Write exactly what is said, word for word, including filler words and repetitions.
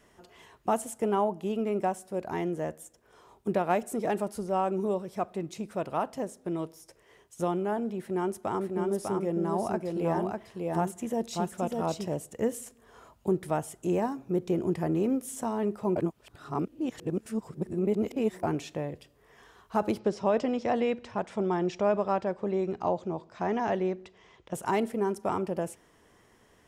was es genau gegen den Gastwirt einsetzt. Und da reicht es nicht einfach zu sagen, ich habe den Chi-Quadrat-Test benutzt, sondern die Finanzbeamten, Finanzbeamten müssen genau müssen erklären, genau erklären, was dieser Chi-Quadrat-Test ist und was er mit den Unternehmenszahlen konkret anstellt. Habe ich bis heute nicht erlebt, hat von meinen Steuerberaterkollegen auch noch keiner erlebt, dass ein Finanzbeamter das